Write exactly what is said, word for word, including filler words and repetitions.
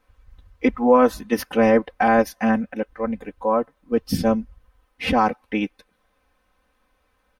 It was described as an electronic record with some "sharp teeth".